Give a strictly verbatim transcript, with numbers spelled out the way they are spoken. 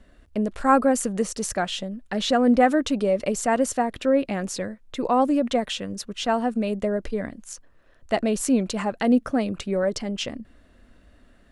In the progress of this discussion, I shall endeavor to give a satisfactory answer to all the objections which shall have made their appearance, that may seem to have any claim to your attention.